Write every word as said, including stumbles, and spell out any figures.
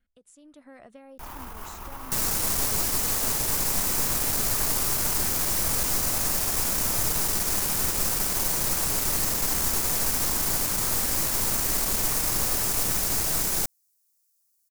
It seemed to her a very tender,